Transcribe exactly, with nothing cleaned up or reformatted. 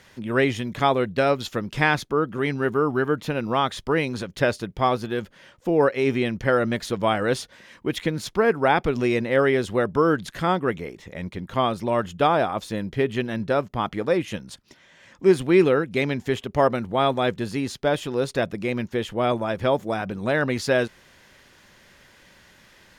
Eurasian collared doves from Casper, Green River, Riverton, and Rock Springs have tested positive for avian paramyxovirus, which can spread rapidly in areas where birds congregate and can cause large die-offs in pigeon and dove populations. Liz Wheeler, Game and Fish Department Wildlife Disease Specialist at the Game and Fish Wildlife Health Lab in Laramie, says